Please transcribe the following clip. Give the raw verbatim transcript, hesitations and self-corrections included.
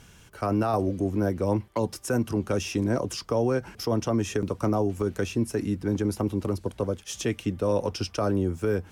kanału głównego od centrum Kasiny, od szkoły. Przyłączamy się do kanału w Kasince i będziemy stamtąd transportować ścieki do oczyszczalni w